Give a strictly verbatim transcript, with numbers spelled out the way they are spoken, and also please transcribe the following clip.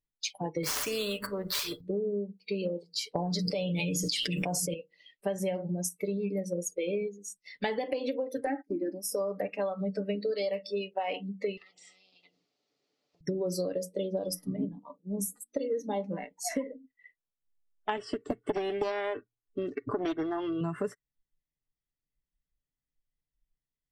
de quadriciclo, de bugre, onde, onde tem, né, esse tipo de passeio. Fazer algumas trilhas às vezes, mas depende muito da trilha. Eu não sou daquela muito aventureira que vai em trilha duas horas, três horas também, não. Algumas trilhas mais leves. Acho que trilha comigo não, não funciona.